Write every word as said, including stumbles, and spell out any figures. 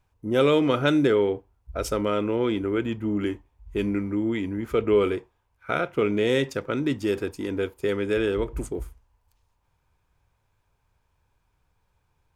Nyalawma hande o asamano ino waɗi duule hendu ndu ino wifa doole ha tolne capanɗe jeetati e nder temedere e waktu fof.